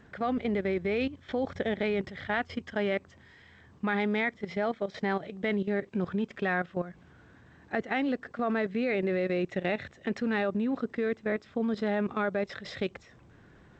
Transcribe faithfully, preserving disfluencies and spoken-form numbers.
kwam in de W W, volgde een reïntegratietraject, maar hij merkte zelf al snel, ik ben hier nog niet klaar voor. Uiteindelijk kwam hij weer in de W W terecht en toen hij opnieuw gekeurd werd, vonden ze hem arbeidsgeschikt.